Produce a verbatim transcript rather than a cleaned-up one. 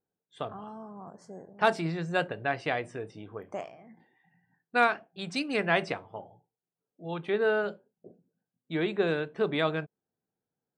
算嘛。哦，是。它其实就是在等待下一次的机会。对。那以今年来讲，吼，我觉得有一个特别要跟